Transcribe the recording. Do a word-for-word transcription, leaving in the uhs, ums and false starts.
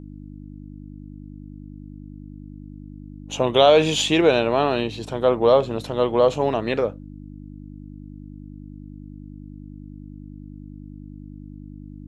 Son claves y sirven, hermano. Y si están calculados, si no están calculados, son una mierda.